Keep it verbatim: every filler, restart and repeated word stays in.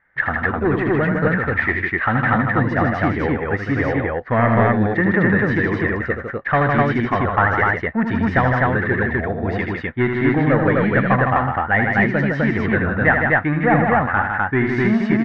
场的过去观测测试常常混淆气流和溪流，从而模糊真正的气流检测。超级气泡的发现不仅消除了这种模糊性，也提供了唯一的方法来计算气流的能量，并量化它对新气